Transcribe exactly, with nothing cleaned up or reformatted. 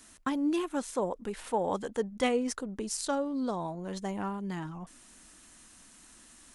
I never thought before that the days could be so long as they are now.